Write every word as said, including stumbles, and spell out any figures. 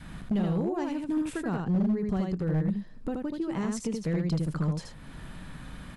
"No, I have not forgotten," replied the bird, "but what you ask is very difficult.